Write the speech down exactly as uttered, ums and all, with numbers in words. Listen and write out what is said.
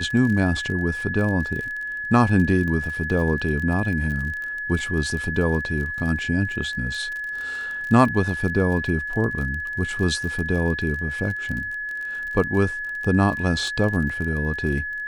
his new master with fidelity, not indeed with the fidelity of Nottingham, which was the fidelity of conscientiousness, not with the fidelity of Portland, which was the fidelity of affection, but with the not less stubborn fidelity